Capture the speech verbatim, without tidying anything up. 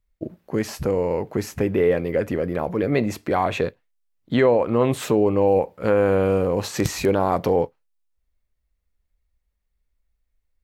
questo, questa idea negativa di Napoli. A me dispiace, io non sono eh, ossessionato